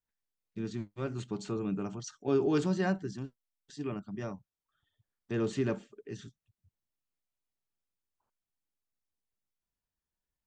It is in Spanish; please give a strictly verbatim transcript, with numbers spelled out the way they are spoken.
Si no estoy mal, los pods todos aumentan la fuerza. O, o eso hacía antes, yo no sé si lo han cambiado. Pero sí, la, eso,